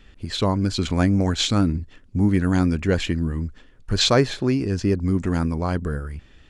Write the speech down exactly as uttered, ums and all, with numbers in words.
He saw Missus Langmore's son moving around the dressing room precisely as he had moved around the library.